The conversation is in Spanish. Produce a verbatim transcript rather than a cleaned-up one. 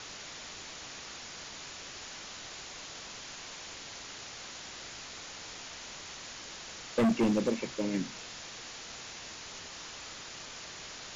Lo entiendo perfectamente.